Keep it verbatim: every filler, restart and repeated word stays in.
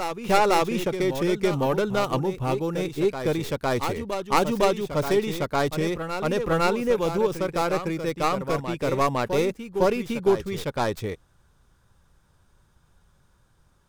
ખ્યાલ આવી શકે છે કે મોડલના અમુક ભાગોને એક કરી શકાય છે, આજુબાજુ ખસેડી શકાય છે અને પ્રણાલીને વધુ અસરકારક રીતે કામ કરતી કરવા માટે ફરીથી ગોઠવી શકાય છે.